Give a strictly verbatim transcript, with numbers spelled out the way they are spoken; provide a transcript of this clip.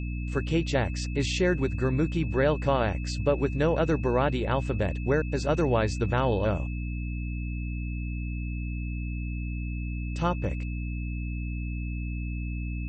for K H X, is shared with Gurmukhi Braille K X but with no other Bharati alphabet, where, as otherwise the vowel O.